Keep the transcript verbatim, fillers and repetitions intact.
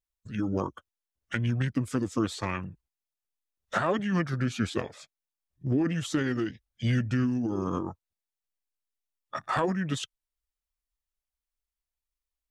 your work and you meet them for the first time, how do you introduce yourself? What do you say that you do, or how would you describe